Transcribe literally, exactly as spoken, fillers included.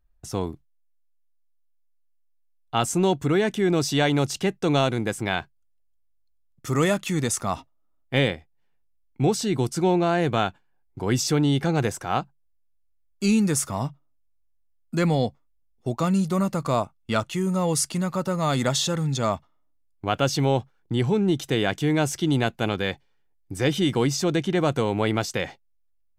そう。明日のプロ野球の試合のチケットがあるんですが。プロ野球ですか。ええ。もしご都合が合えば、ご一緒にいかがですか？いいんですか？でも、他にどなたか野球がお好きな方がいらっしゃるんじゃ。私も日本に来て野球が好きになったので、ぜひご一緒できればと思いまして。